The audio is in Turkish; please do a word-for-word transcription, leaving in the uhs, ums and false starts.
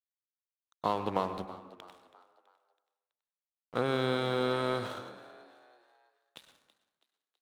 Aldım aldım. Ee,